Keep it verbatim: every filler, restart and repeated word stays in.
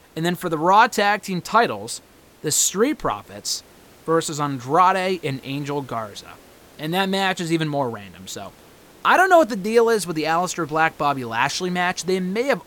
And then for the Raw Tag Team titles, the Street Profits versus Andrade and Angel Garza. And that match is even more random, so I don't know what the deal is with the Aleister Black-Bobby Lashley match. They may have